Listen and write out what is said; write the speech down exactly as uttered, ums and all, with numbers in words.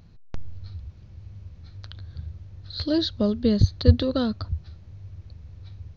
слышь балбес ты дурак